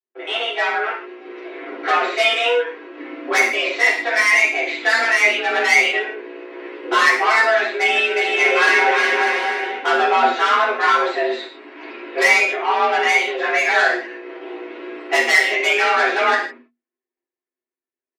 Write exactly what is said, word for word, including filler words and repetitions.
Any government proceeding with the systematic extermination of a nation by barbarous means in violation of the most solemn promises made to all the nations of the earth, that there should be no resort